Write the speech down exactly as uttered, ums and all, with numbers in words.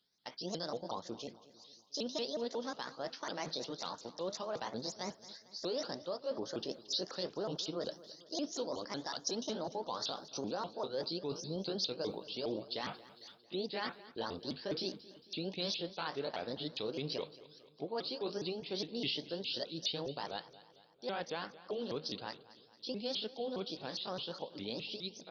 啊，今天的宏观数据，今天因为中小板和创业板指数涨幅都超过了百分之三，所以很多个股数据是可以不用披露的。因此我们看到今天龙虎榜上主要获得机构资金增持个股只有五家 ，B 家、朗迪科技均偏是大跌了百分之九点九，不过机构资金却是逆势增持了一千五百万。第二家公牛集团，今天是公牛集团上市后连续一次